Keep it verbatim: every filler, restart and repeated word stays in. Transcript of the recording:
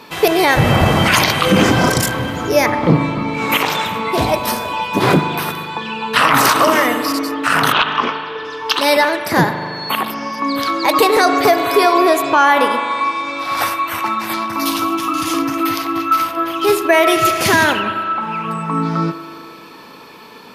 Pin him. Yeah. Hit. Orange. Nedonka. I can help him heal his body. He's ready to come.